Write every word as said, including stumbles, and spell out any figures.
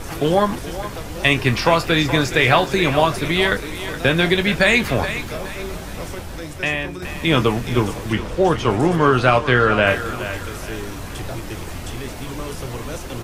form and can trust that he's going to stay healthy and wants to be here, then they're going to be paying for him. And, you know, the, the reports or rumors out there that